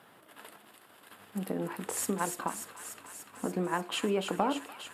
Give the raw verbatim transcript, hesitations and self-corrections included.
ندير واحد نص معلقه، هاد المعالق شويه كبار